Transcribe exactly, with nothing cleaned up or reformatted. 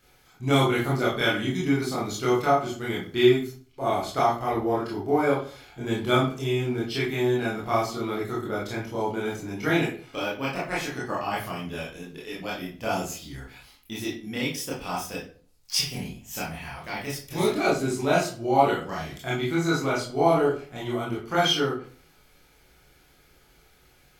No, but it comes out better. You can do this on the stovetop. Just bring a big uh, stock pot of water to a boil, and then dump in the chicken and the pasta and let it cook about ten to twelve minutes, and then drain it. But what that pressure cooker, I find, uh, it, what it does here is it makes the pasta chickeny somehow. I guess. Well, it does. There's less water. Right. And because there's less water and you're under pressure,